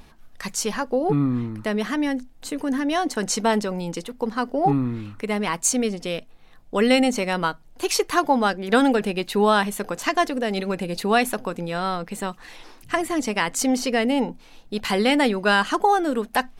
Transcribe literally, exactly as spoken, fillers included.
같이 하고 음. 그다음에 하면 출근하면 전 집안 정리 이제 조금 하고 음. 그다음에 아침에 이제 원래는 제가 막 택시 타고 막 이러는 걸 되게 좋아했었고 차 가지고 다니는 걸 되게 좋아했었거든요. 그래서 항상 제가 아침 시간은 이 발레나 요가 학원으로 딱